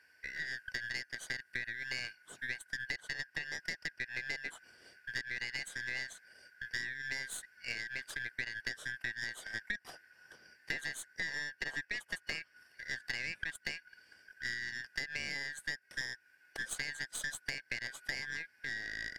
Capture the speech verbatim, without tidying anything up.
Las tendencias actualmente criminales de generaciones de unas máximas diferentes internacionales. Entonces, la respuesta está, el trabajo está, el tema es de que quizás existe para estar